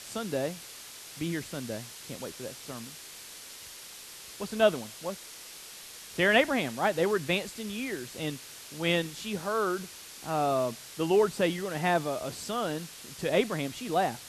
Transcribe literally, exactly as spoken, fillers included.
Sunday. Be here Sunday. Can't wait for that sermon. What's another one? What? Sarah and Abraham, right? They were advanced in years. And when she heard uh, the Lord say, you're going to have a, a son to Abraham, she laughed.